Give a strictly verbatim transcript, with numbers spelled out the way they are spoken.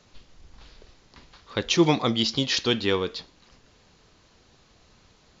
Хочу вам объяснить, что делать.